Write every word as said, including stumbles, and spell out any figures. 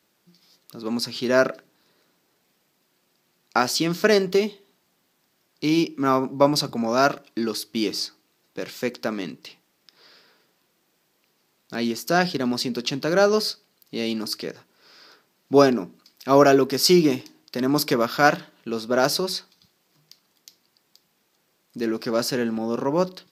Nos vamos a girar hacia enfrente y vamos a acomodar los pies perfectamente. Ahí está, giramos ciento ochenta grados y ahí nos queda. Bueno, ahora lo que sigue, tenemos que bajar los brazos de lo que va a ser el modo robot.